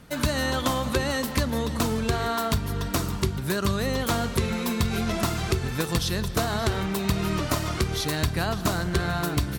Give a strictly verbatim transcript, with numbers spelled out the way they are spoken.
ועובד כמו כולם ורואה עתיד וחושב תמיד שהכוונה